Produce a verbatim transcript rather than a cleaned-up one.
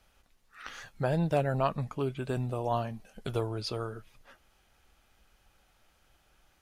Men that are not included in the line, the reserve.